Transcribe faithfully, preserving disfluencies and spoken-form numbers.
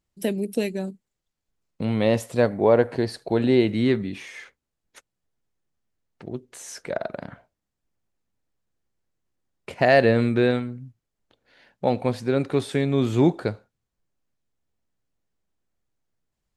É muito legal. Um mestre agora que eu escolheria, bicho. Putz, cara. Caramba. Bom, considerando que eu sou Inuzuka,